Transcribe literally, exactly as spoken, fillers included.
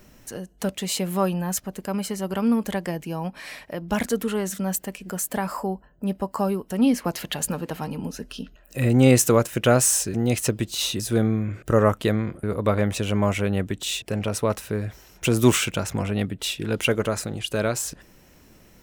toczy się wojna, spotykamy się z ogromną tragedią. Bardzo dużo jest w nas takiego strachu, niepokoju. To nie jest łatwy czas na wydawanie muzyki. Nie jest to łatwy czas. Nie chcę być złym prorokiem. Obawiam się, że może nie być ten czas łatwy. Przez dłuższy czas może nie być lepszego czasu niż teraz.